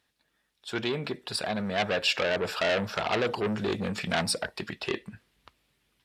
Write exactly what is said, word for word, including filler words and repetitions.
Zudem gibt es eine Mehrwertsteuerbefreiung für alle grundlegenden Finanzaktivitäten.